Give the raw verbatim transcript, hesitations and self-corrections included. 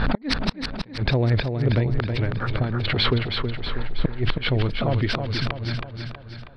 I guess, I guess, I guess until I until I the bank find Mister Swift, Swift, Swift, Swift, the official with obvious, obvious, obvious, obvious.